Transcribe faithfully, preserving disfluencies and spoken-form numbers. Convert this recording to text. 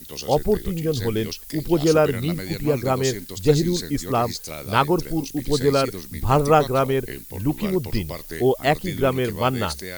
অপর তিনজন হলেন উপজেলার নীলকুটিয়া গ্রামের জহিরুল ইসলাম, নাগরপুর উপজেলার ভাররা গ্রামের লুকিমউদ্দিন ও একই গ্রামের মান্নান।